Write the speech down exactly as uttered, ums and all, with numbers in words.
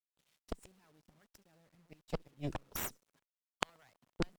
to see how we can work together and reach our new goals. All right, let's